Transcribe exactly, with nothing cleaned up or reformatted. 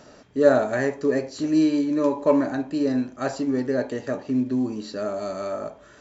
ya I have to actually you know call my aunty and ask him whether I can help him do his uh